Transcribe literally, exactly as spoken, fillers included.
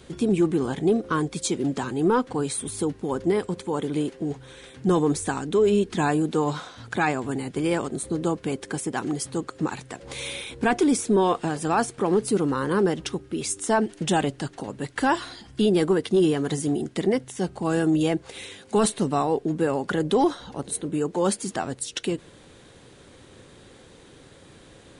Tim jubilarnim Antićevim danima koji su se u podne otvorili u Novom Sadu i traju do kraja ove nedelje, odnosno do petka sedamnaestog marta. Pratili smo za vas promociju romana američkog pisca Jareta Kobeka i njegove knjige Ja mrzim internet, sa kojom je gostovao u Beogradu, odnosno bio gost izdavačke